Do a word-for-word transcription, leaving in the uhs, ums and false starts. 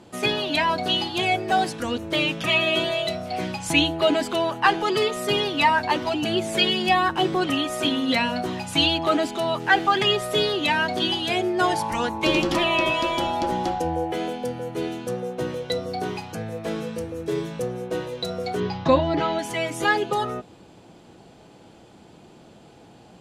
Si alguien nos protege. Si conozco al policía, al policía, al policía. Si conozco al policía, quien nos protege. ¿Conoces al bombero?